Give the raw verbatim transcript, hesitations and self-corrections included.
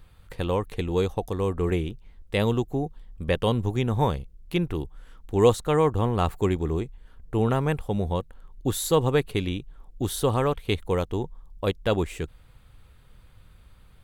খেলৰ খেলুৱৈসকলৰ দৰেই তেওঁলোকো বেতনভোগী নহয়, কিন্তু পুৰস্কাৰৰ ধন লাভ কৰিবলৈ টুৰ্নামেণ্টসমূহত উচ্চভাৱে খেলি উচ্চ হাৰত শেষ কৰাটো অত্যাৱশ্যকীয়।